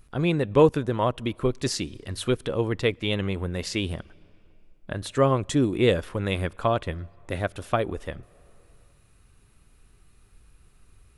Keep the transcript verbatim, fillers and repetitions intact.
I mean that both of them ought to be quick to see and swift to overtake the enemy when they see him, and strong too if, when they have caught him, they have to fight with him.